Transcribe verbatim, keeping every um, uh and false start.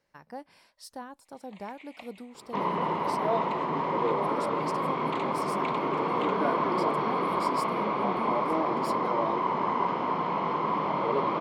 staat dat er duidelijkere doelstellingen nodig zijn. Volgens minister van Binnenlandse Zaken is het huidige systeem een bureaucratische norm.